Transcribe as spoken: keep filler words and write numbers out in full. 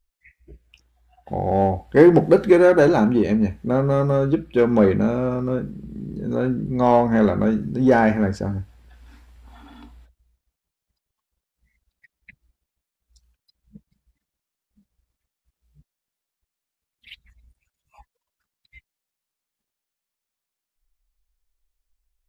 Ồ, cái mục đích cái đó để làm gì em nhỉ? Nó nó nó giúp cho mì nó nó nó ngon hay là nó nó dai hay là sao?